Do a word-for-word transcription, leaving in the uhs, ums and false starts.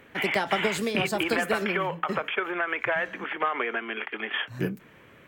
Παγκοσμίως αυτός δεν είναι. Από τα πιο δυναμικά έτη που θυμάμαι, για να είμαι ειλικρινής.